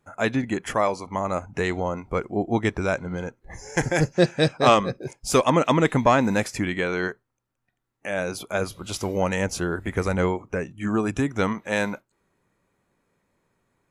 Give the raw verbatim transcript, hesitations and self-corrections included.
I did get Trials of Mana day one, but we'll, we'll get to that in a minute. um, so I'm gonna I'm gonna combine the next two together as as just a one answer because I know that you really dig them, and